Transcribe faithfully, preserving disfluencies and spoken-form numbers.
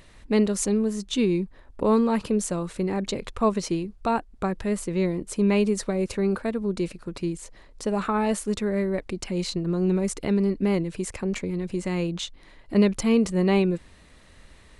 Mendelssohn was a Jew, born like himself in abject poverty, but, by perseverance, he made his way through incredible difficulties to the highest literary reputation among the most eminent men of his country and of his age, and obtained the name of